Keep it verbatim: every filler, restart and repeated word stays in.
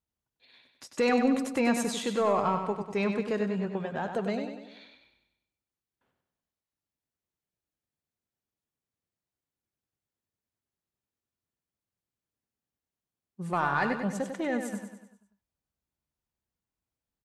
Tem algum que tu tenha assistido há pouco tempo e queira me recomendar também? Vale, com certeza.